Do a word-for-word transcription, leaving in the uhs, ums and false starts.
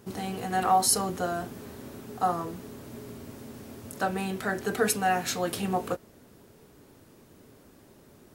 thing, and then also the um, the main per the person that actually came up with